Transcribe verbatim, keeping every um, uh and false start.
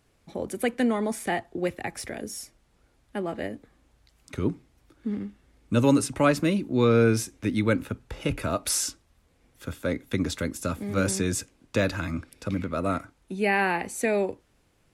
holds. It's like the normal set with extras. I love it. Cool. Mm-hmm. Another one that surprised me was that you went for pickups for f- finger strength stuff mm. versus dead hang. Tell me a bit about that. Yeah. So